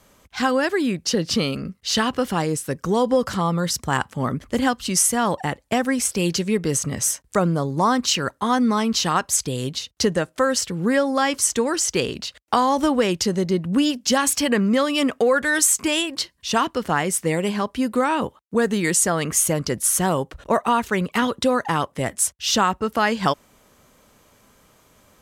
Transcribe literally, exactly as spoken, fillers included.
However you cha-ching, Shopify is the global commerce platform that helps you sell at every stage of your business. From the launch your online shop stage to the first real-life store stage, all the way to the did we just hit a million orders stage. Shopify's there to help you grow. Whether you're selling scented soap or offering outdoor outfits, Shopify helps.